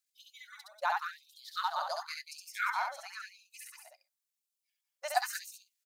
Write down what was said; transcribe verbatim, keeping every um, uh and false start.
This episode